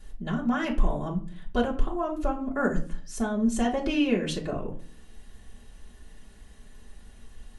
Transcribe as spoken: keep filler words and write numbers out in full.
Not my poem, but a poem from Earth some seventy years ago.